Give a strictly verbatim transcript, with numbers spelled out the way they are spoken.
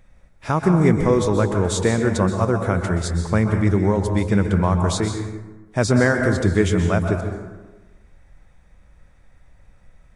How can we impose electoral standards on other countries and claim to be the world's beacon of democracy? Has America's division left it?